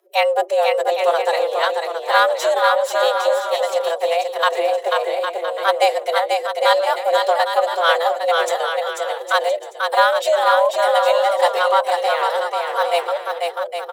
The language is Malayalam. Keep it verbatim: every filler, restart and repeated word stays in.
എൺപത്തി ഒൻപതിൽ പുറത്തിറങ്ങിയ റാംജി റാം സ്പീക്കിംഗ് എന്ന ചിത്രത്തിലെ അഭിനയത്തിന് അദ്ദേഹത്തിന് നല്ല ഒരു തുടക്കമാണ് ലഭിച്ചത്. അതിൽ റാംജി റാം എന്ന വില്ലൻ കഥാപാത്രത്തെയാണ് അദ്ദേഹം അദ്ദേഹം